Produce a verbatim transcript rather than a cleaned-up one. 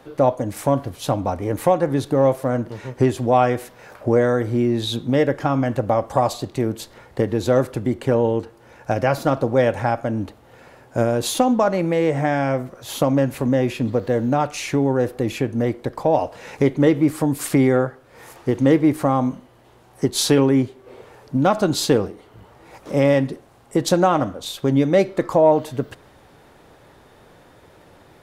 up in front of somebody, in front of his girlfriend, mm-hmm. his wife, where he's made a comment about prostitutes. They deserve to be killed. Uh, that's not the way it happened. Uh, somebody may have some information, but they're not sure if they should make the call. It may be from fear. It may be from, it's silly. Nothing silly. And it's anonymous. When you make the call to the